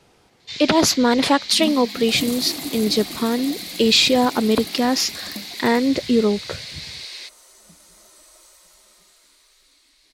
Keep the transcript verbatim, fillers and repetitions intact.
It has manufacturing operations in Japan, Asia, Americas, and Europe.